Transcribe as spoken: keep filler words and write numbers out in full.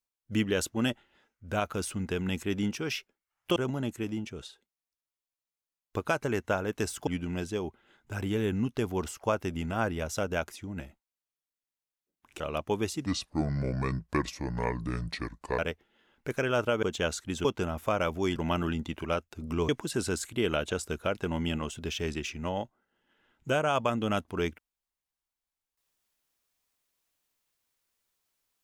Biblia spune, dacă suntem necredincioși, tot rămâne credincios. Păcatele tale te scot lui Dumnezeu, dar ele nu te vor scoate din aria sa de acțiune. Chiar l-a povestit despre un moment personal de încercare pe care l-a traversat ce a scris tot în afara voii, romanul intitulat Glorie. Puse să scrie la această carte în o mie nouă sute șaizeci și nouă, dar a abandonat proiectul.